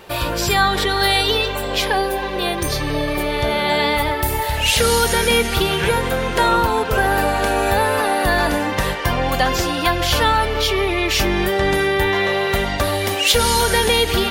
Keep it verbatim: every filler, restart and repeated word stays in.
小手为一成年间，输在礼品人道本，不当夕阳山之石，输在礼品